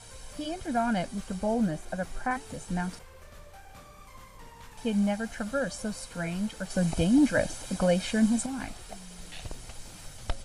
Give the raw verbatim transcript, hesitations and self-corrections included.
He entered on it with the boldness of a practiced mountaineer. He had never traversed so strange or so dangerous a glacier in his life.